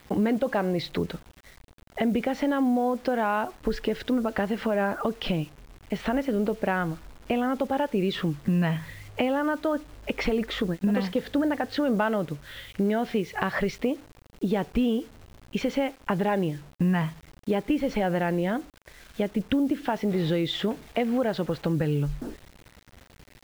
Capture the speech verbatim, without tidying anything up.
Μεν το κάνεις τούτο. Εμπήκα σε ένα mode τώρα που σκέφτομαι κάθε φορά, οκ, okay, αισθάνεσαι το πράγμα. Έλα να το παρατηρήσουμε. Ναι. Έλα να το εξελίξουμε. Ναι. Να το σκεφτούμε, να κάτσουμε πάνω του. Νιώθεις άχρηστη γιατί είσαι σε αδράνεια. Ναι. Γιατί είσαι σε αδράνεια, γιατί τούν τη φάση της ζωής σου έβουρας όπως τον μπέλο.